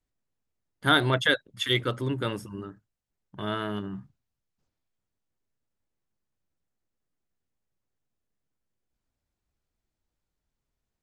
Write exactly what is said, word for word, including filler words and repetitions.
Ha, maça şey katılım konusunda. Ha.